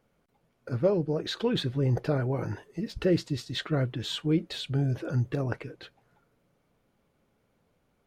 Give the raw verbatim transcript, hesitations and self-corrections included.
Available exclusively in Taiwan, its taste is described as sweet, smooth, and delicate.